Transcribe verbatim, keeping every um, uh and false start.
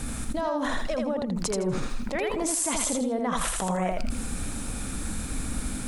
No, it wouldn't do. There ain't necessity enough for it.